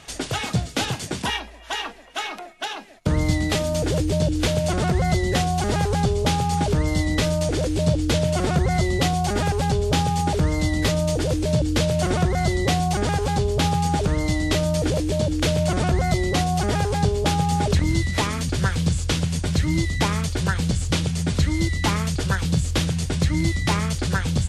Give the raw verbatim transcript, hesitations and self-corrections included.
Two bad mice, two bad mice, two bad mice.